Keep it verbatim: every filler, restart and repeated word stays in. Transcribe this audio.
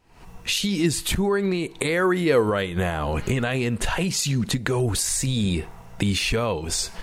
She is touring the area right now, and I entice you to go see these shows.